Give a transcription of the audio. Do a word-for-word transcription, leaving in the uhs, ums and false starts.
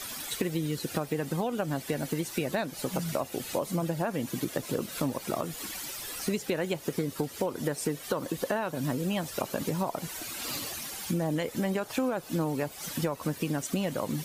skulle vi ju såklart vilja behålla de här spelarna, för vi spelar ändå så pass bra fotboll så man behöver inte byta klubb från vårt lag. Så vi spelar jättefin fotboll dessutom utöver den här gemenskapen vi har. Men, men jag tror att nog att jag kommer finnas med dem